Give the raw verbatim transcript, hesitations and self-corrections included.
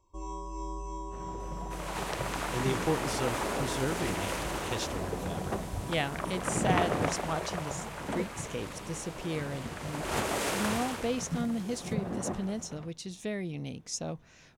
And the importance of preserving historic fabric. Yeah, it's sad just watching the streetscapes disappear, and, and they're all based on the history of this peninsula, which is very unique. So